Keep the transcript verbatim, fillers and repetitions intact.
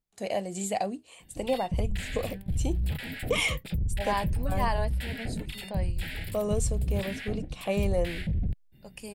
طريقه لذيذه قوي. استني ابعتها لك دلوقتي. استني ابعتهولي على واتساب اشوفه. طيب خلاص اوكي، ابعتهولك حالا. اوكي.